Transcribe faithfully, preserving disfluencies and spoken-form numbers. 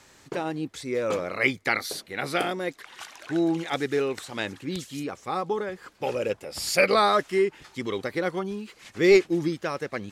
Táni přijel rejtarsky na zámek, kůň, aby byl v samém kvítí a fáborech, povedete sedláky, ti budou taky na koních, vy uvítáte paní